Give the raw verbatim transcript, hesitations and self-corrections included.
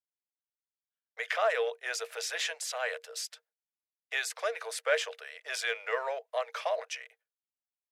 Mikhail is a physician-scientist. His clinical specialty is in neuro-oncology.